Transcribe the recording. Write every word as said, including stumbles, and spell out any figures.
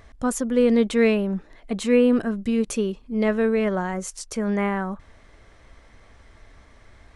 possibly in a dream, a dream of beauty never realized till now.